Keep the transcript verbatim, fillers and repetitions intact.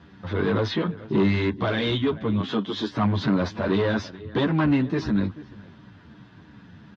Federación. Eh, para ello, pues nosotros estamos en las tareas permanentes en el